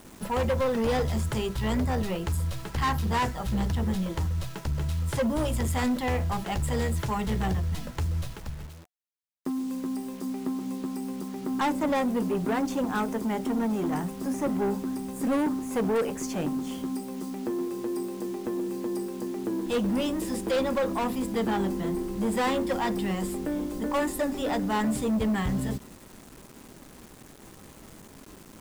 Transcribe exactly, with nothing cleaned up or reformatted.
affordable real estate rental rates, half that of Metro Manila. Cebu is a center of excellence for development. Arthaland will be branching out of Metro Manila to Cebu through Cebu Exchange. A green, sustainable office development designed to address the constantly advancing demands of